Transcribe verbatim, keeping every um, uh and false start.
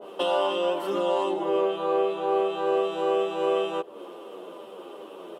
of the world.